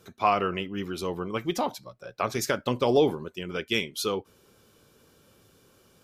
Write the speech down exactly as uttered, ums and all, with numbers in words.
Potter, Nate Reavers over. And like we talked about that. Dante Scott dunked all over him at the end of that game. So